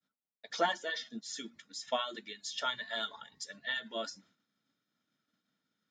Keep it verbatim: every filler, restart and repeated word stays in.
A class action suit was filed against China Airlines and Airbus